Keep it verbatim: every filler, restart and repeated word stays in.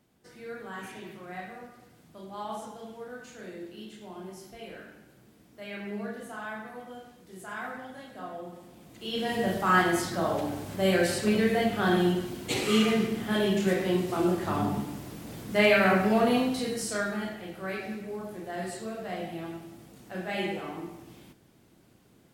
Pure, lasting forever. The laws of the Lord are true. Each one is fair. They are more desirable, desirable than gold, even the finest gold. They are sweeter than honey, even honey dripping from the comb. They are a warning to the servant, a great reward for those who obey him. Obey them.